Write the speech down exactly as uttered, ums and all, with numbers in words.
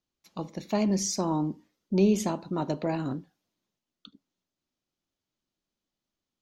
of the famous song "Knees Up, Mother Brown".